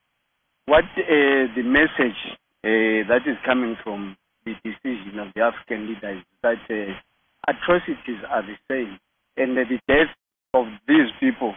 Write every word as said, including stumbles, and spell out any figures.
what uh, the message uh, that is coming from the decision of the African leaders is that uh, atrocities are the same, and uh, the death of these people